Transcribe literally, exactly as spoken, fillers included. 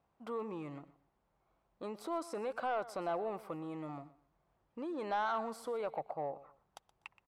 Domino. Ntoos ne carrot na wo mfoni no mu. Ni nyina ahosuo ye kokko.